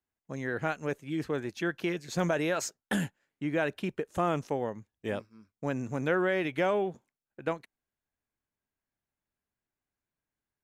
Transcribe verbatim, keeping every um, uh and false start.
when you're hunting with the youth, whether it's your kids or somebody else, you got to keep it fun for them. Yeah. Mm-hmm. When when they're ready to go, don't